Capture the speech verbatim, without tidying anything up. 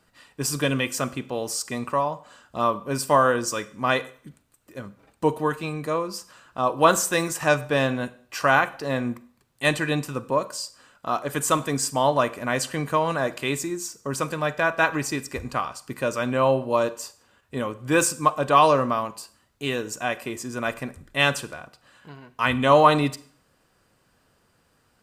this is going to make some people's skin crawl. Uh, as far as like my uh, bookworking goes, uh, once things have been tracked and entered into the books, uh, if it's something small like an ice cream cone at Casey's or something like that, that receipt's getting tossed because I know what, you know, this a dollar amount is at Casey's and I can answer that. Mm-hmm. I know I need to